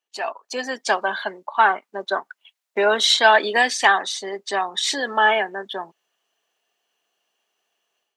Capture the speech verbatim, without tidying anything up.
走，就是走得很快那种，比如说一个小时走四迈那种。